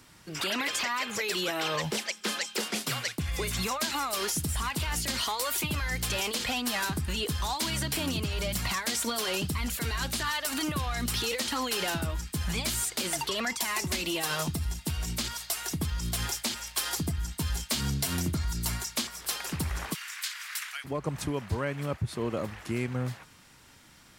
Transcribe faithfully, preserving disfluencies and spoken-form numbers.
Gamertag Radio with your hosts, podcaster Hall of Famer Danny Pena, the always opinionated Paris Lilly, and from outside of the norm, Peter Toledo. This is Gamertag Radio. Welcome to a brand new episode of Gamer